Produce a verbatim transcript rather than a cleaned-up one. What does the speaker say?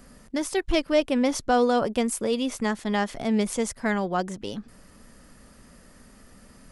Mister Pickwick and Miss Bolo against Lady Snuffernuff and Missus Colonel Wugsby.